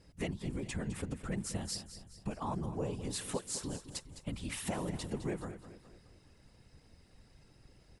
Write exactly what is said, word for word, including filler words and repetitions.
Then he returned for the princess, but on the way his foot slipped, and he fell into the river.